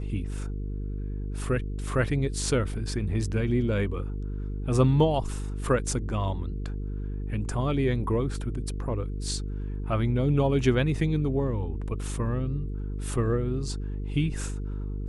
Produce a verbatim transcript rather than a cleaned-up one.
heath, fret, fretting its surface in his daily labour, as a moth frets a garment, entirely engrossed with its products, having no knowledge of anything in the world but fern, furze, heath,